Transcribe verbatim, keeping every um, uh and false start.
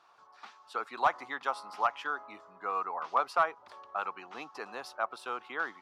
So if you'd like to hear Justin's lecture, you can go to our website. Uh, it'll be linked in this episode here. You